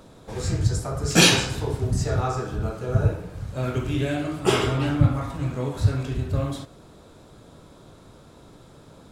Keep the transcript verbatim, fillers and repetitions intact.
Prosím, představte si svou funkci a název žadatele. Dobrý den, jmenuji Martin Hrouch, jsem ředitelem